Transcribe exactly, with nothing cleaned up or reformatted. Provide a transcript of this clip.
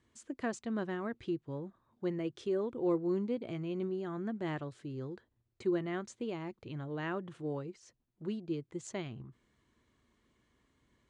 It's the custom of our people, when they killed or wounded an enemy on the battlefield, to announce the act in a loud voice. We did the same.